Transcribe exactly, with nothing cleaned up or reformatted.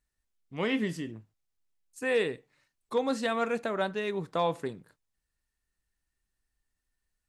Muy difícil. C. ¿Cómo se llama el restaurante de Gustavo Fring?